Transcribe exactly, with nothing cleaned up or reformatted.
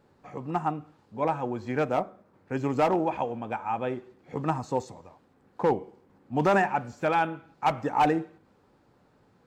xubnahan golaha wasiirada ra'iisul wasaaruhu waxa uu magacaabay xubnaha soo socda kow mudane Cabdisalaan Cabdi Cali